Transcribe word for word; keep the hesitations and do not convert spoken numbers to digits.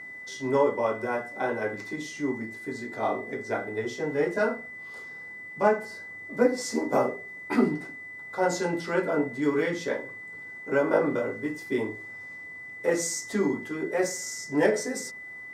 Know about that, and I will teach you with physical examination later. But very simple. Concentrate on duration. Remember, between S two to S nexus,